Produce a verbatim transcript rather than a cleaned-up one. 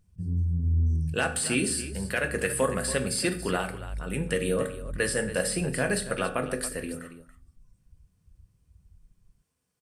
L'absis, encara que té forma semicircular a l'interior, presenta cinc cares per la part exterior.